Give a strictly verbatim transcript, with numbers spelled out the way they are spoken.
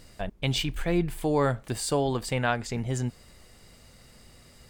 And she prayed for the soul of Saint Augustine, his